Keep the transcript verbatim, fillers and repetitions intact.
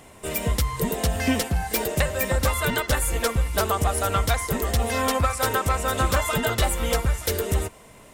Passano, passano, passano, passano, passano, passano, bless me up.